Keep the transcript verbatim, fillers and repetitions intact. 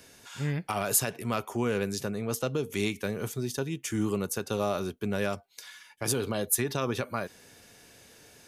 Mhm. Aber ist halt immer cool, wenn sich dann irgendwas da bewegt, dann öffnen sich da die Türen et cetera. Also ich bin da ja, ich weiß nicht, ob ich mal erzählt habe, ich habe mal